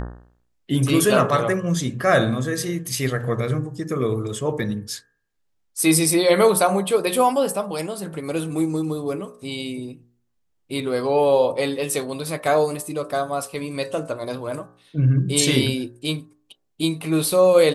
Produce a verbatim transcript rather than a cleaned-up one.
Sí, Incluso en la claro, parte claro. musical, no sé si, si recordás un poquito lo- los openings. Sí, sí, sí, a mí me gusta mucho. De hecho, ambos están buenos. El primero es muy, muy, muy bueno. Y, y luego el, el segundo se acaba un estilo acá más heavy metal, también es bueno. Ujú, sí. Y in- incluso